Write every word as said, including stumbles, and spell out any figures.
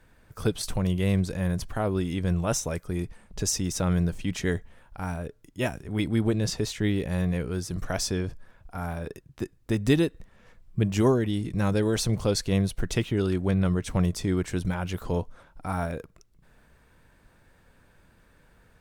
clips twenty games, and it's probably even less likely to see some in the future. Uh, yeah, we, we witnessed history, and it was impressive. Uh, th- they did it majority. Now, there were some close games, particularly win number twenty-two, which was magical. Uh,